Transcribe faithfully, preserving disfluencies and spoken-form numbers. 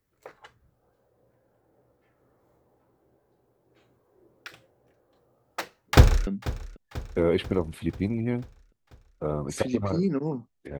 Äh, ich bin auf den Philippinen hier. Äh, ich sag dir mal, Filipino. ja,